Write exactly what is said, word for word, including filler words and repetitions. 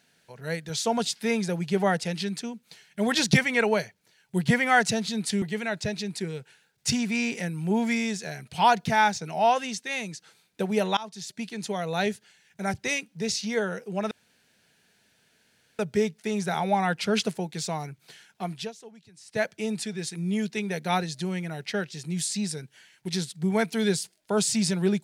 right? There's so much things that we give our attention to, and we're just giving it away. We're giving our attention to, we're giving our attention to T V and movies and podcasts and all these things that we allow to speak into our life. And I think this year, one of the big things that I want our church to focus on, um, just so we can step into this new thing that God is doing in our church, this new season, which is, we went through this first season really